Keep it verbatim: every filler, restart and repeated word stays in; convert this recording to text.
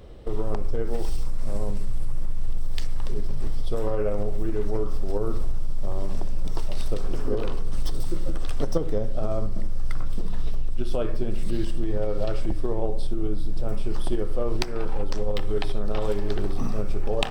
over on the table. Um, if, if it's all right, I won't read it word for word. Um, I'll step you through it. That's okay. Um, just like to introduce, we have Ashley Froholtz, who is the Township C F O here, as well as Ray Sarnelli, who is the Township Auditor.